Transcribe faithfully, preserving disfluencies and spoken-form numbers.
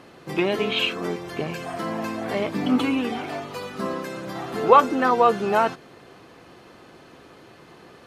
very short, guys. Kaya enjoy your life. Wag na wag na